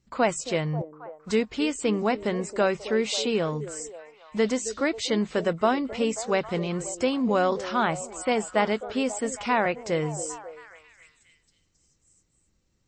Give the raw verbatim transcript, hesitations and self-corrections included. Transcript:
Question. Do piercing weapons go through shields? The description for the bone piece weapon in SteamWorld Heist says that it pierces characters.